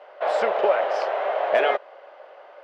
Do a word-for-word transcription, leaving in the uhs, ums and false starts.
Suplex. And a